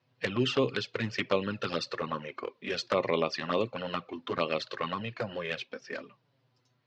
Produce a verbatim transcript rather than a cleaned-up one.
El uso es principalmente gastronómico y está relacionado con una cultura gastronómica muy especial.